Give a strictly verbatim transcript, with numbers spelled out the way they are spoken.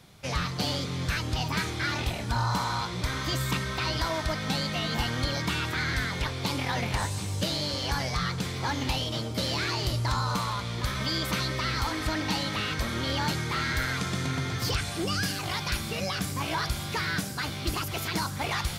Ei anneta arvoa. Kissatta loukut meitä ei hengiltä saa. Rock'n'roll rotti ollaan, on meininki aitoa. Viisainta on sun meitä kunnioittaa. Ja nää rotat kyllä rokkaa, vai pitäisikö sanoa rot?